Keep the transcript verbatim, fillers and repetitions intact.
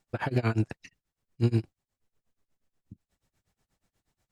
بحاجة عندك. مم.